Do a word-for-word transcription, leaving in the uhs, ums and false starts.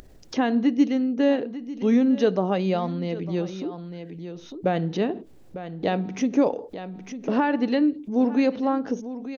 kendi dilinde kendi dilinde duyunca daha iyi anlayabiliyorsun. Daha iyi anlayabiliyorsun bence. Bence. Yani çünkü yani çünkü her dilin vurgu yapılan kısmı